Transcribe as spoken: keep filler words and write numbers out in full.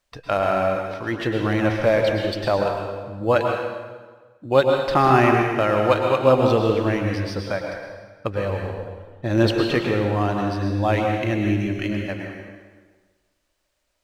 Uh, for each of the rain effects, we just tell it what what time or what, what levels of those rain is this effect available. And this particular one is in light and medium and heavy.